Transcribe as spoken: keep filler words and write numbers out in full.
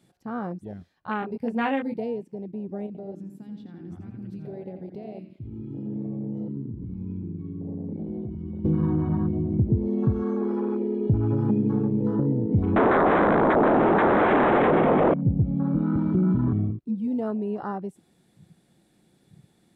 times. Yeah. Um, because not every day is going to be rainbows and sunshine. It's not going to be great every day. You know me, obviously.